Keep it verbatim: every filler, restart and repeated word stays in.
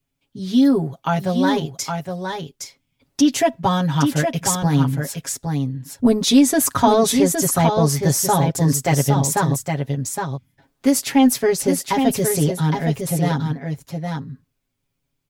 You are the you light. Are the light. Dietrich Bonhoeffer, Dietrich explains, Bonhoeffer explains, when Jesus calls when Jesus his disciples calls the his salt, disciples instead, the of salt himself, instead of himself, this transfers his this efficacy, transfers his on, efficacy earth to them. on earth to them.